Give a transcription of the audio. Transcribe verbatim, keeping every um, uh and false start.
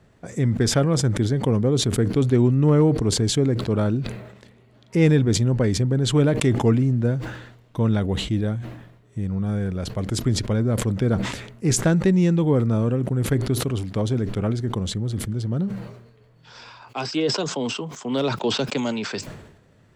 empezaron a sentirse en Colombia los efectos de un nuevo proceso electoral en el vecino país, en Venezuela, que colinda con La Guajira, en una de las partes principales de la frontera. ¿Están teniendo, gobernador, algún efecto estos resultados electorales que conocimos el fin de semana? Así es, Alfonso. Fue una de las cosas que manifestó